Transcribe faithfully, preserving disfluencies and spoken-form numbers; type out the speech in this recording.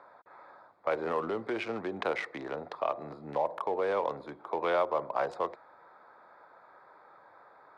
Bei den Olympischen Winterspielen traten Nordkorea und Südkorea beim Eishockey